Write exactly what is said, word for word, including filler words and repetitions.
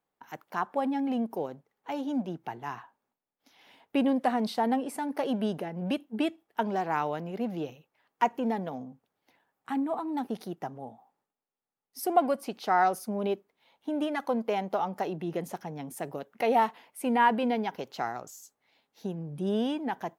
at kapwa niyang lingkod ay hindi pala. Pinuntahan siya ng isang kaibigan, bit-bit ang larawan ni Riviere at tinanong, "Ano ang nakikita mo?" Sumagot si Charles ngunit hindi na kontento ang kaibigan sa kanyang sagot kaya sinabi na niya kay Charles, "Hindi nakatira